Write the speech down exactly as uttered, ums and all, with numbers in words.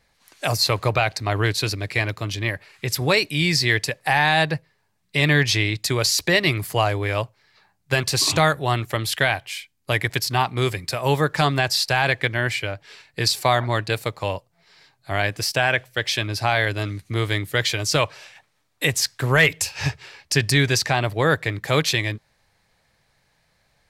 So go back to my roots as a mechanical engineer. It's way easier to add energy to a spinning flywheel than to start one from scratch. Like if it's not moving, to overcome that static inertia is far more difficult. All right. The static friction is higher than moving friction. And so it's great to do this kind of work and coaching. And